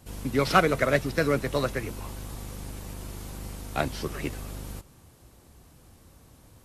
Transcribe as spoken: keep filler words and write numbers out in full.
Dios sabe lo que habrá hecho usted durante todo este tiempo. Han surgido